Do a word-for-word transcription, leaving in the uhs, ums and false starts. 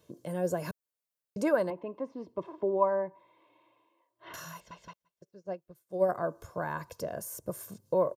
and I was like, how are you doing? I think this was before, this was like before our practice, before,